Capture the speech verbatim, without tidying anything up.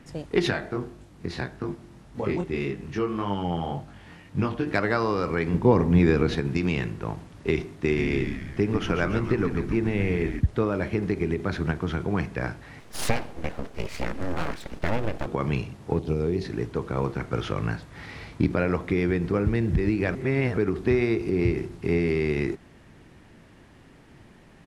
Sí. Exacto, exacto. Bueno, este, yo no, no estoy cargado de rencor ni de resentimiento. Este, tengo solamente lo que tiene toda la gente que le pasa una cosa como esta. Ser de justicia, no, también me tocó a mí, otra vez se le toca a otras personas. Y para los que eventualmente digan, eh, pero usted... Eh, eh,